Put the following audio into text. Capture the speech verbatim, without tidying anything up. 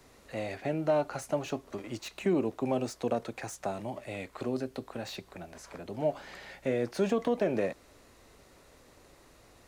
えー、フェンダーカスタムショップいちきゅうろくまるストラトキャスターの、えー、クローゼットクラシックなんですけれども、えー、通常当店で